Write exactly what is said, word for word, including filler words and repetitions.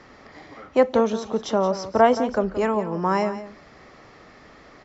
я тоже скучала с праздником первого мая